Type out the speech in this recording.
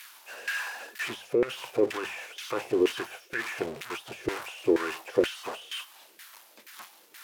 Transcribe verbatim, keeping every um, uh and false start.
His first published speculative fiction was the short story Tristus.